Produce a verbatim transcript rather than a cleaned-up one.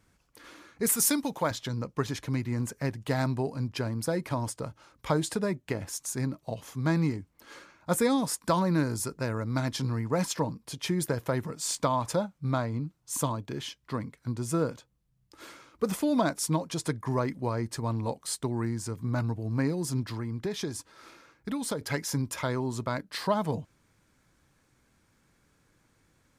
It's the simple question that British comedians Ed Gamble and James Acaster pose to their guests in Off Menu. As they ask diners at their imaginary restaurant to choose their favourite starter, main, side dish, drink and dessert. But the format's not just a great way to unlock stories of memorable meals and dream dishes. It also takes in tales about travel.